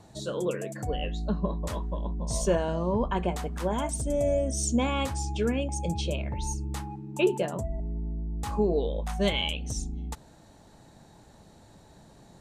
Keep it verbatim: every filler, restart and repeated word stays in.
solar eclipse. So I got the glasses, snacks, drinks, and chairs. Here you go. Cool, thanks.